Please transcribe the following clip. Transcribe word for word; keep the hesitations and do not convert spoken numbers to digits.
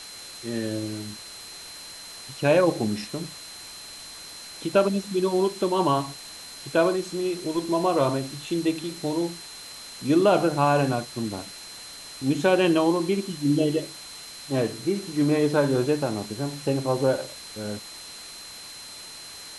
Ee, hikaye okumuştum. Kitabın ismini unuttum ama kitabın ismini unutmama rağmen içindeki konu yıllardır halen aklımda. Müsaadenle onu bir iki cümleyle, evet, bir iki cümleyle sadece özet anlatacağım. Seni fazla e,